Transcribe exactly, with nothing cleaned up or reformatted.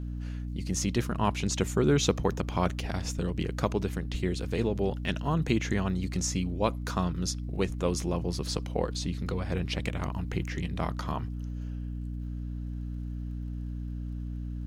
You can see different options to further support the podcast. There will be a couple different tiers available, and on Patreon you can see what comes with those levels of support. So you can go ahead and check it out on patreon dot com.